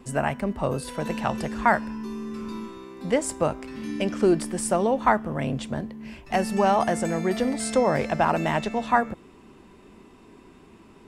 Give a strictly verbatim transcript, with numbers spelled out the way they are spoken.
that I composed for the Celtic harp. This book includes the solo harp arrangement as well as an original story about a magical harp